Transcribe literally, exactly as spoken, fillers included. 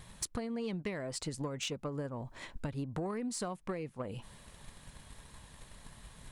This plainly embarrassed his lordship a little, but he bore himself bravely.